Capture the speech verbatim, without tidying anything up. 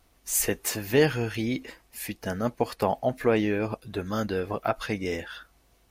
Cette verrerie fut un important employeur de main-d'œuvre après-guerre.